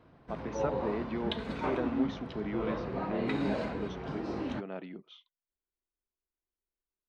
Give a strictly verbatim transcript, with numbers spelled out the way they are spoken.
A pesar de ello, eran muy superiores en número a los revolucionarios.